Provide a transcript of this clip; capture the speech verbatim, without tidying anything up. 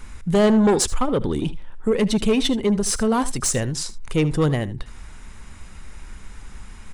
then most probably her education in the scholastic sense came to an end.